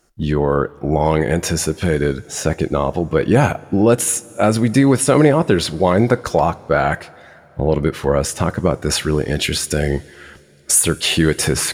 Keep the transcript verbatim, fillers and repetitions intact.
your long anticipated second novel. But yeah, let's, as we do with so many authors, wind the clock back a little bit for us. Talk about this really interesting circuitous